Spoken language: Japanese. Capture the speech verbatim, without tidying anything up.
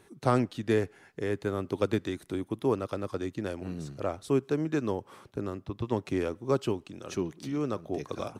短期で、えー、テナントが出ていくということはなかなかできないものですから、うん、そういった意味でのテナントとの契約が長期になるというような効果が